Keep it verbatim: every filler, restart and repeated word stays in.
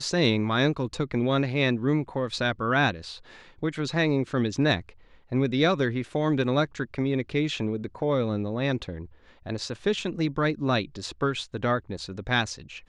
saying, my uncle took in one hand Ruhmkorff's apparatus, which was hanging from his neck, and with the other he formed an electric communication with the coil in the lantern, and a sufficiently bright light dispersed the darkness of the passage.